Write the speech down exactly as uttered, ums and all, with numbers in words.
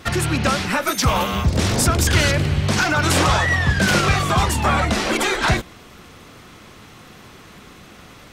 Cause we don't have a job. Some scam and others rob. We're thugs, bro. We do